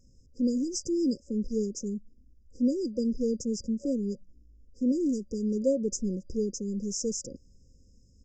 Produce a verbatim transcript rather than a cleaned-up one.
He may have stolen it from Pietro. He may have been Pietro's confederate. He may have been the go-between of Pietro and his sister.